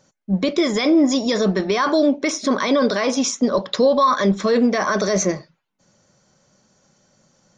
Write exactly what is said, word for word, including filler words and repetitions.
Bitte senden Sie Ihre Bewerbung bis zum einunddreißigsten Oktober an folgende Adresse.